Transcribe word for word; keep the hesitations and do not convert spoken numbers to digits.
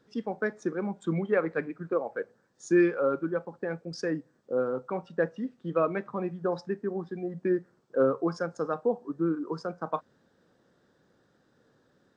L'objectif, en fait, c'est vraiment de se mouiller avec l'agriculteur, en fait. C'est euh, de lui apporter un conseil euh, quantitatif qui va mettre en évidence l'hétérogénéité euh, au sein de ses apports, de, au sein de sa partie.